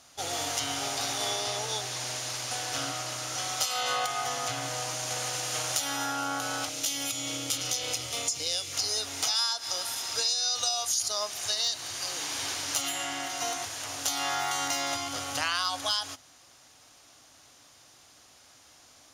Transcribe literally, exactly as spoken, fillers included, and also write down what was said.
Tempted by the thrill of something new, but now I